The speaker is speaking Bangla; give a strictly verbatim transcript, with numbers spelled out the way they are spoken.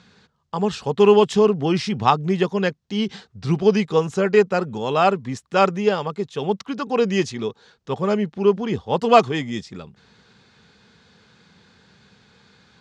আমার সতেরো বছর বয়সী ভাগ্নি যখন একটি ধ্রুপদী কনসার্টে তার গলার বিস্তার দিয়ে আমাকে চমৎকৃত করে দিয়েছিল, তখন আমি পুরোপুরি হতবাক হয়ে গিয়েছিলাম।